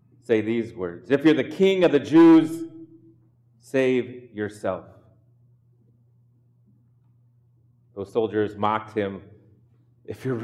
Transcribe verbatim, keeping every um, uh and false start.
say these words. If you're the king of the Jews, save yourself. Those soldiers mocked him. If you're